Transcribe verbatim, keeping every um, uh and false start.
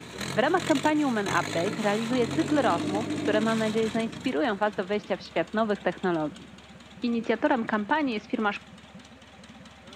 W ramach kampanii Women Update realizuję cykl rozmów, które mam nadzieję zainspirują Was do wejścia w świat nowych technologii. Inicjatorem kampanii jest firma